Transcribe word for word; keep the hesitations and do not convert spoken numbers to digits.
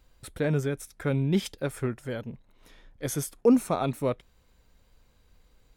Pläne setzt, können nicht erfüllt werden. Es ist unverantwortlich,